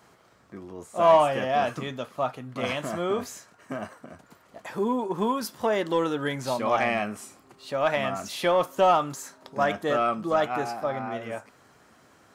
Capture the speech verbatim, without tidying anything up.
Do a little side oh step yeah, up. Dude, the fucking dance moves. Who who's played Lord of the Rings online? Show of hands. Show of hands. Show of thumbs. Like yeah, the thumbs. like this fucking video.